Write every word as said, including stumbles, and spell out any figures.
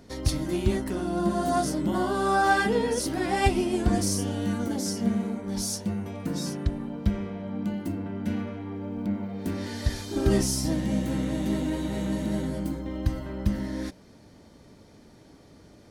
To the echoes of martyrs pray, listen, listen, listen, listen. Listen.